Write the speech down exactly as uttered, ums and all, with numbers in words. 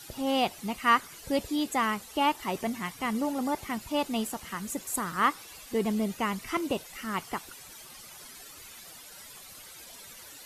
เพศนะคะเพื่อที่จะแก้ไขปัญหาการล่วงละเมิดทางเพศในสถานศึกษาโดยดำเนินการขั้นเด็ดขาดกับ